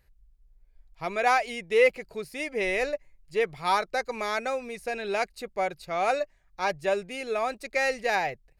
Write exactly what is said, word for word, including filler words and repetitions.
हमरा ई देखि खुशी भेल जे भारतक मानव मिशन लक्ष्य पर छल आ जल्दी लॉन्च कयल जायत।